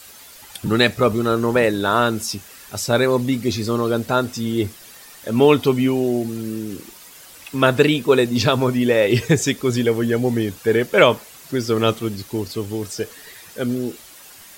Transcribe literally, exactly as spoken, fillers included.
non è proprio una novella, anzi a Sanremo Big ci sono cantanti molto più mh, matricole, diciamo, di lei, se così la vogliamo mettere, però questo è un altro discorso forse. Um,